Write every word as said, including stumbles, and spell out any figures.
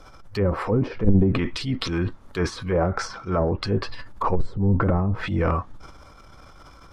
Der vollständige Titel des Werks lautet "Cosmographia".